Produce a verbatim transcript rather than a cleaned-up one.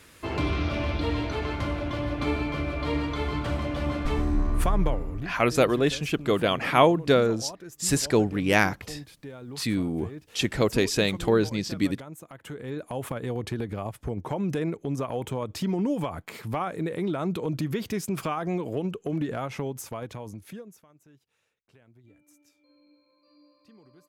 How does that relationship go down? How does Sisko react to Chakotay saying Torres needs to be the... Ganz aktuell auf aerotelegraph punkt com, denn unser Autor Timo Nowak war in England und die wichtigsten Fragen rund um die Airshow zwanzig vierundzwanzig klären wir jetzt. Timo, du bist